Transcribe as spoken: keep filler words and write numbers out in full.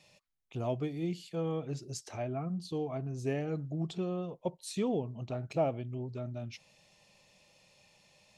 glaube ich, äh, ist, ist Thailand so eine sehr gute Option. Und dann klar, wenn du dann dein